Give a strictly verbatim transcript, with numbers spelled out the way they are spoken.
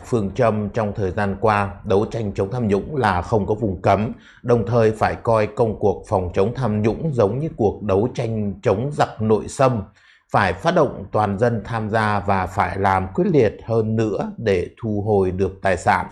Phương châm trong thời gian qua, đấu tranh chống tham nhũng là không có vùng cấm, đồng thời phải coi công cuộc phòng chống tham nhũng giống như cuộc đấu tranh chống giặc nội xâm, phải phát động toàn dân tham gia và phải làm quyết liệt hơn nữa để thu hồi được tài sản.